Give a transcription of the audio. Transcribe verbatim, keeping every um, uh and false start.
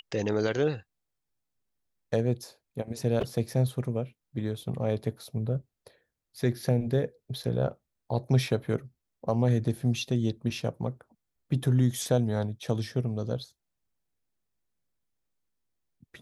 Denemelerde mi? Evet. Ya mesela seksen soru var biliyorsun A Y T kısmında. seksende mesela altmış yapıyorum. Ama hedefim işte yetmiş yapmak. Bir türlü yükselmiyor yani çalışıyorum da ders.